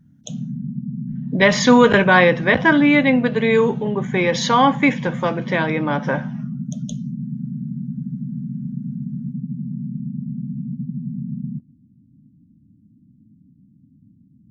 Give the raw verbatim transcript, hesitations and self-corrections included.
Dêr soe der by it wetterliedingbedriuw ûngefear sânfyftich foar betelje moatte.